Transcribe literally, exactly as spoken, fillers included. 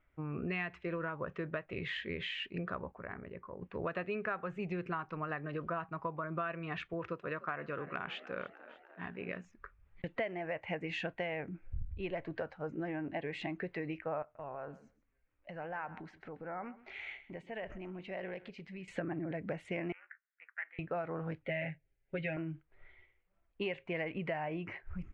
Ne hát fél órával többet, és, és inkább akkor elmegyek autóval. Tehát inkább az időt látom a legnagyobb gátnak abban, hogy bármilyen sportot, vagy akár a gyaloglást elvégezzük. A te nevedhez és a te életutathoz nagyon erősen kötődik a, az, ez a lábbusz program, de szeretném, hogyha erről egy kicsit visszamenőleg beszélnénk, mégpedig arról, hogy te hogyan értél el idáig, hogy